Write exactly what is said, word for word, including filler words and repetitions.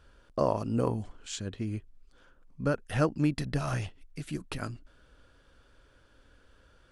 "Ah, no," said he, "but help me to die, if you can."